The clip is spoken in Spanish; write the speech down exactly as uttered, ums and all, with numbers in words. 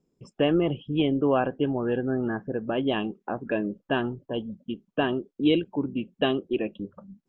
Está emergiendo arte moderno en Azerbaiyán, Afganistán, Tayikistán y el Kurdistán iraquí.